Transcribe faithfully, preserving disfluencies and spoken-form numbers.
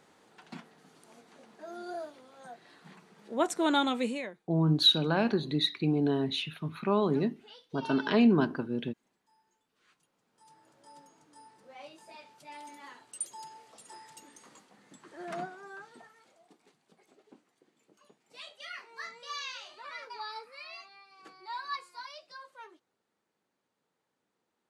What's going on over here? Oan salarisdiskriminaasje van froulju moat een eind makke wurde.